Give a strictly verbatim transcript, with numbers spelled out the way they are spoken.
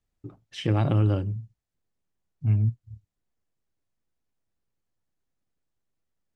喜欢讹人。嗯